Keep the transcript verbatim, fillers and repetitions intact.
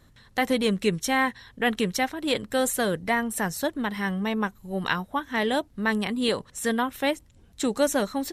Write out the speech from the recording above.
Tại thời điểm kiểm tra, đoàn kiểm tra phát hiện cơ sở đang sản xuất mặt hàng may mặc gồm áo khoác hai lớp mang nhãn hiệu The North Face. Chủ cơ sở không xuất